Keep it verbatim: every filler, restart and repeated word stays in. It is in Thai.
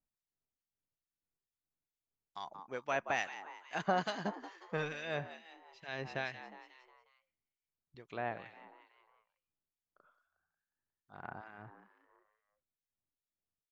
อ๋อเว็บวายแปดเออใช่ใช่ยุคแรกเลยอ่า